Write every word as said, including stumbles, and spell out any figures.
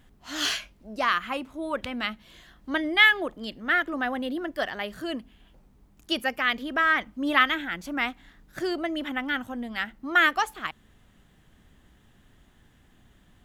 อย่าให้พูดได้ไหมมันน่าหงุดหงิดมากรู้ไหมวันนี้ที่มันเกิดอะไรขึ้นกิจการที่บ้านมีร้านอาหารใช่ไหมคือมันมีพนักงานคนนึงนะมาก็สาย